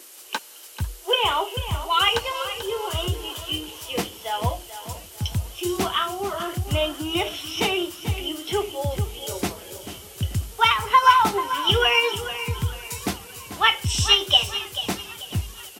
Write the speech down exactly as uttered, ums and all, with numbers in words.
Well, why don't you introduce yourself to our magnificent, beautiful viewers? Well, hello, viewers. What's shaking?